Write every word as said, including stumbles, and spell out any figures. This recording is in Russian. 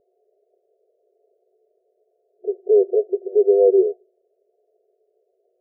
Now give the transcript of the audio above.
Ты что, я просто тебе говорил.